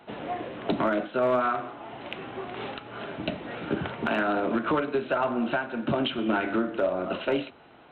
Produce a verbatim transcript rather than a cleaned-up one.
Alright, so uh, I uh, recorded this album, Phantom Punch, with my group, uh, The Face.